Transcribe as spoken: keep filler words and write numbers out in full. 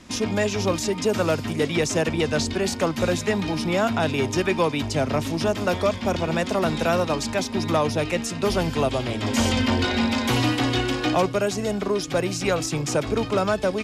Sotmesos al setge de l'artilleria sèrbia després que el president bosnià Ali Izetbegovic ha refusat l'acord per permetre l'entrada dels cascos blaus a aquests dos enclavaments. El president rus Boris Yeltsin s'ha proclamat avui